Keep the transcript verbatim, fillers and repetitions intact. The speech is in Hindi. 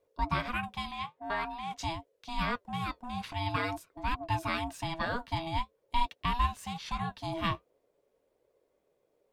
उदाहरण के लिए मान लीजिए कि आपने अपनी फ्रीलांस वेब डिजाइन सेवाओं के लिए एक एल एल सी शुरू की है।